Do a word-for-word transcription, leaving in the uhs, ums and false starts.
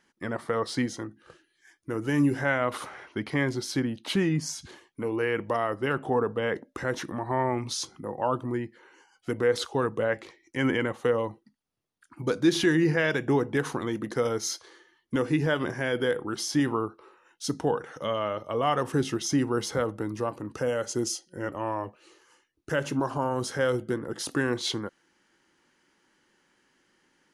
N F L season. You know, then you have the Kansas City Chiefs, you know, led by their quarterback, Patrick Mahomes, you know, arguably the best quarterback in the N F L. But this year he had to do it differently because, you know, he haven't had that receiver support. Uh, a lot of his receivers have been dropping passes, and um, Patrick Mahomes has been experiencing